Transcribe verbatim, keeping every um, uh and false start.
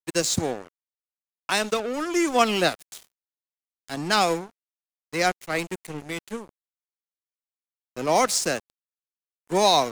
with the sword. I am the only one left. And now they are trying to kill me too. The Lord said, go out